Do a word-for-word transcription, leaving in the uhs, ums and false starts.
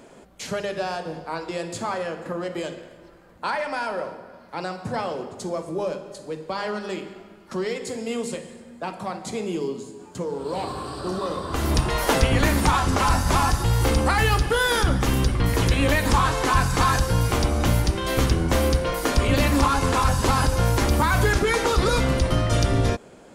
Trinidad, and the entire Caribbean. I am Arrow, and I'm proud to have worked with Byron Lee, creating music that continues to rock the world. Feeling hot, hot, hot. How you feel? Feeling hot, hot, hot. Feeling hot, hot, hot. Party people, look.